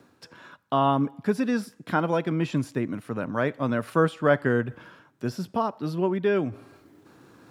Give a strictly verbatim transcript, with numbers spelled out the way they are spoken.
Um, because it is kind of like a mission statement for them, right? On their first record, this is pop. This is what we do.